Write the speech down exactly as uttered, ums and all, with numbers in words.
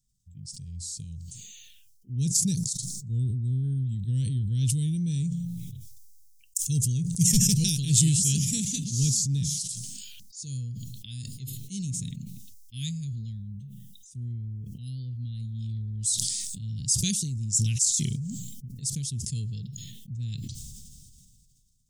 these days. So, what's next? We're, we're you're, gra- you're graduating in May, hopefully, hopefully as you yes. said. What's next? So, I, if anything, I have learned through all of my years, uh, especially these last two, especially with COVID, that